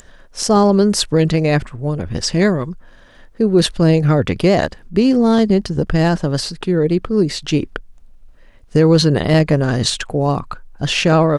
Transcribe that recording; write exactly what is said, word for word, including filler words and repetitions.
Solomon, sprinting after one of his harem, who was playing hard to get, beelined into the path of a security police jeep. There was an agonized squawk, a shower